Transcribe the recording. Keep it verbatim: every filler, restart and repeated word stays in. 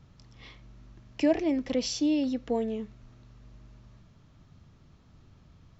керлинг россия япония